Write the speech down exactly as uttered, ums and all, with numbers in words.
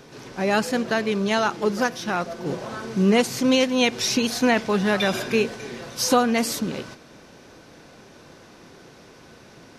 A já jsem tady měla od začátku nesmírně přísné požadavky, co nesmějí.